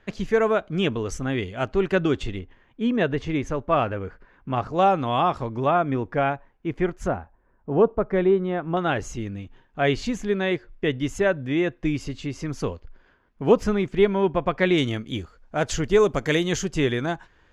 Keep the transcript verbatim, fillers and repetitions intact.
У Ахиферова не было сыновей, а только дочери. Имя дочерей Салпаадовых – Махла, Ноах, Огла, Милка и Фирца. Вот поколение Манассиины, а исчислено их пятьдесят две тысячи семьсот. Вот сыны Ефремовы по поколениям их. От Шутела поколение Шутелина,